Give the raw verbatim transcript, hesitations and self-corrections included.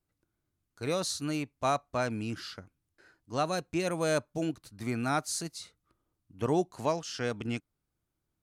Крестный папа Миша. Глава первая, пункт двенадцать. Друг-волшебник.